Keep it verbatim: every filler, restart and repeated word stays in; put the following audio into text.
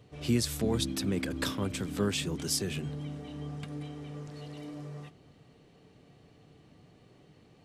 He is forced to make a controversial decision.